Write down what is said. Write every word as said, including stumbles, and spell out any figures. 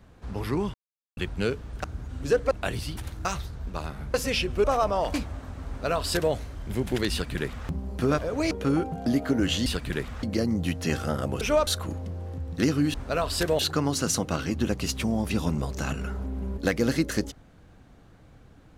Bonjour. Des pneus. Vous êtes pas... Allez-y. Ah, bah... Passez chez peu, apparemment. Alors, c'est bon. Vous pouvez circuler. Peu à euh, oui. peu, l'écologie circuler. gagne du terrain à Moscou. Les Russes... Alors, c'est bon. commencent à s'emparer de la question environnementale. La galerie traite...